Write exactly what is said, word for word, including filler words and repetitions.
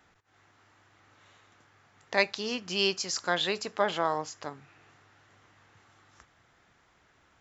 такие дети скажите пожалуйста